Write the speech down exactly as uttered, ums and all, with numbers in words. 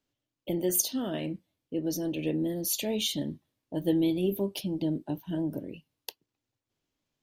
In this time it was under the administration of the medieval Kingdom of Hungary.